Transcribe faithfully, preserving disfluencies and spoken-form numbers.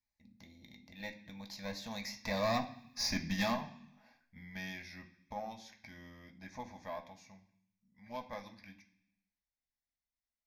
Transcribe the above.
des, des lettres de motivation, et cetera. C'est bien, mais je pense que des fois, il faut faire attention. Moi, par exemple, je l'ai